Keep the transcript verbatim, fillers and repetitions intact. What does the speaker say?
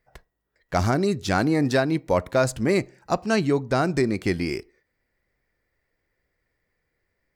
कहानी जानी अनजानी पॉडकास्ट में अपना योगदान देने के लिए